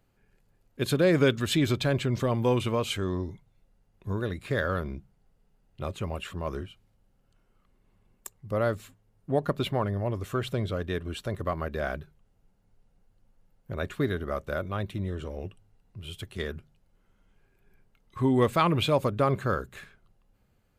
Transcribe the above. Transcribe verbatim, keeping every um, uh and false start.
It's a day that receives attention from those of us who, who really care, and not so much from others. But I've woke up this morning, and one of the first things I did was think about my dad. And I tweeted about that, nineteen years old, I was just a kid, who uh, found himself at Dunkirk